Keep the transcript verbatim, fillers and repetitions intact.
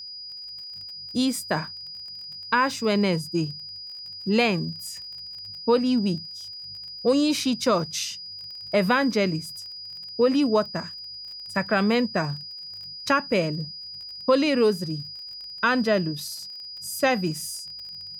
Easter, Ash Wednesday, Lent, Holy Week, Onyishi Church, Evangelist, Holy Water, Sacramental, Chapel, Holy Rosary, Angelus, Service,